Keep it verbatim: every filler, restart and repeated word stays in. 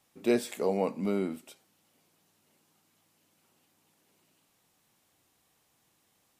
The desk I want moved.